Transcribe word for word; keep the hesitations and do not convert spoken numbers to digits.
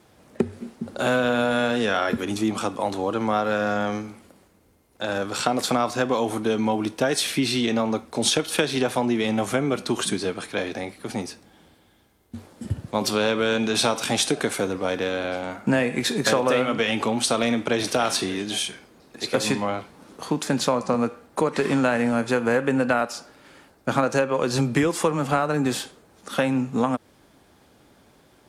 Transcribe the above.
Uh, ja, ik weet niet wie hem gaat beantwoorden, maar uh, uh, we gaan het vanavond hebben over de mobiliteitsvisie en dan de conceptversie daarvan die we in november toegestuurd hebben gekregen, denk ik, of niet? Want we hebben, er zaten geen stukken verder bij de, nee, ik, ik zal, de themabijeenkomst, alleen een presentatie. Dus ik als heb je maar... het goed vindt, zal ik dan een korte inleiding even zeggen. We hebben inderdaad, we gaan het hebben, het is een beeldvorming vergadering, dus geen lange...